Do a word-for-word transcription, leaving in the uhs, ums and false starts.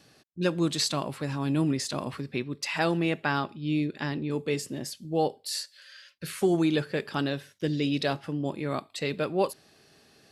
look, we'll just start off with how I normally start off with people. Tell me about you and your business. What, before we look at kind of the lead up and what you're up to, but what